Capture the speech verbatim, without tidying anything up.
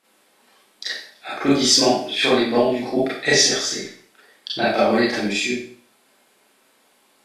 Applaudissements sur les bancs du groupe S R C. La parole est à Monsieur